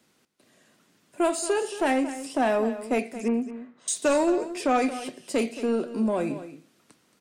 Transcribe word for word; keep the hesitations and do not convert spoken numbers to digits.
Prosser llaeth llaw cegddu stow troell teitl moi.